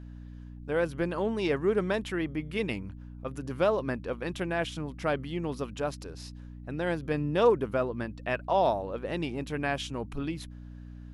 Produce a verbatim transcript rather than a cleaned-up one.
There has been only a rudimentary beginning of the development of international tribunals of justice, and there has been no development at all of any international police.